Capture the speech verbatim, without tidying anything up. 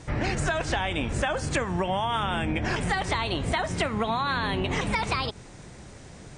So shiny, so strong. So shiny, so strong. So shiny.